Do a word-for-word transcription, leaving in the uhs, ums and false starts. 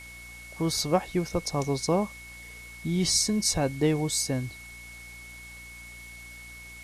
Kul ṣṣbeḥ yiwet ad tt-rẓeɣ, yis-sen sɛeddayeɣ ussan.